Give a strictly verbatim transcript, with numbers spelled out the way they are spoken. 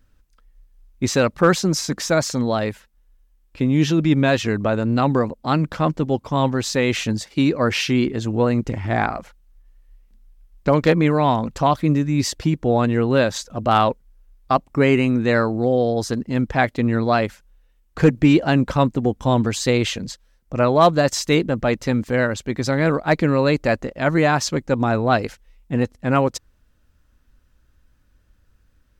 He said, a person's success in life can usually be measured by the number of uncomfortable conversations he or she is willing to have. Don't get me wrong, talking to these people on your list about upgrading their roles and impact in your life could be uncomfortable conversations. But I love that statement by Tim Ferriss because I, I can relate that to every aspect of my life. And it, and I would